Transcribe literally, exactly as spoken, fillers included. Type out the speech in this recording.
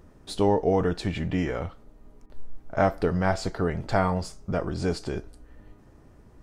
restore order to Judea after massacring towns that resisted.